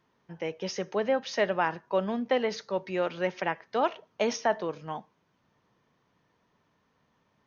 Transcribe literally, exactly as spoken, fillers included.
que se puede observar con un telescopio refractor es Saturno.